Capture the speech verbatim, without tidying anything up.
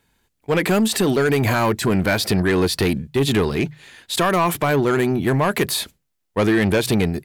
When it comes to learning how to invest in real estate digitally, start off by learning your markets. Whether you're investing in